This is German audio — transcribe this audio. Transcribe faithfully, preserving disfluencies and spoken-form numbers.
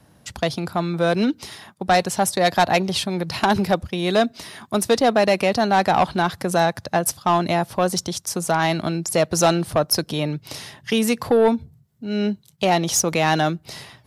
sprechen kommen würden. Wobei, das hast du ja gerade eigentlich schon getan, Gabriele. Uns wird ja bei der Geldanlage auch nachgesagt, als Frauen eher vorsichtig zu sein und sehr besonnen vorzugehen. Risiko mh, eher nicht so gerne.